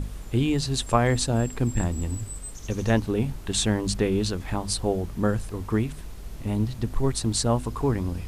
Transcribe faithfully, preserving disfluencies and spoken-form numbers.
He is his fireside companion, evidently discerns days of household mirth or grief, and deports himself accordingly.